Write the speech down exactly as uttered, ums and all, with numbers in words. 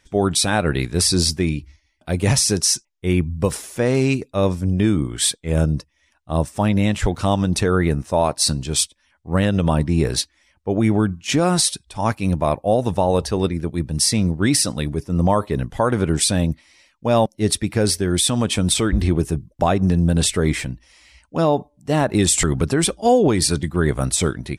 Board Saturday. This is the, I guess it's a buffet of news and uh, financial commentary and thoughts and just random ideas. But we were just talking about all the volatility that we've been seeing recently within the market. And part of it are saying, well, it's because there's so much uncertainty with the Biden administration. Well, that is true, but there's always a degree of uncertainty.